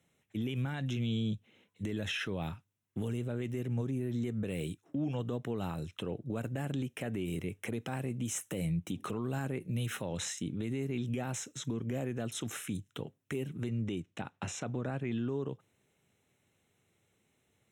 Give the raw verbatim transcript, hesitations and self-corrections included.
le immagini della Shoah, voleva veder morire gli ebrei uno dopo l'altro, guardarli cadere, crepare di stenti, crollare nei fossi, vedere il gas sgorgare dal soffitto per vendetta, assaporare il loro